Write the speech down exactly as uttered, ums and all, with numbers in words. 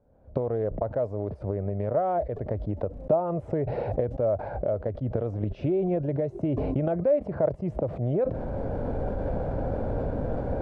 которые показывают свои номера, это какие-то танцы, это э, какие-то развлечения для гостей. Иногда этих артистов нет.